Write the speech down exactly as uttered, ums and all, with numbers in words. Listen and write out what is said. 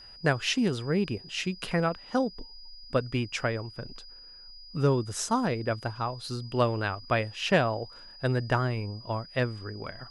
Now she is radiant. She cannot help but be triumphant, though the side of the house is blown out by a shell and the dying are everywhere.